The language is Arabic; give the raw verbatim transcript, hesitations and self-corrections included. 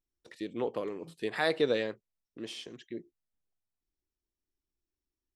كتير، نقطة ولا نقطتين حاجة كده يعني، مش مش كبير.